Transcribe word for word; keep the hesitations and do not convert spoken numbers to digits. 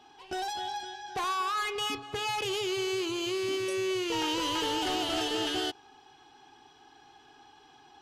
ताने तेरी